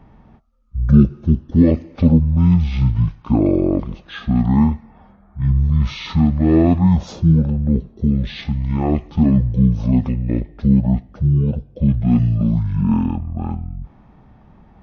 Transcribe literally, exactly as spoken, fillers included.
Dopo quattro mesi di carcere, i missionari furono consegnati al governatore turco dello Yemen.